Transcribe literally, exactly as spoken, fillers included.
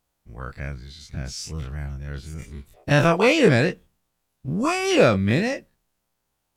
work. I was just kind of slid around there. And I thought, wait a minute. Wait a minute.